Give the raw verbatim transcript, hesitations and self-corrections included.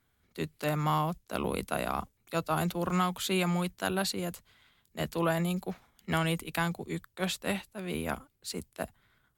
tyttöjen maaotteluita ja jotain turnauksia ja muita tällaisia, että ne tulee niin kuin, ne on niitä ikään kuin ykköstehtäviä ja sitten